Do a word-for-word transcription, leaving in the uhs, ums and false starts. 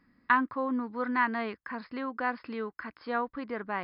आंखौ नुहुरनानै खारस्लिउ गारस्लिउ खाथियाव फैदेरबाय।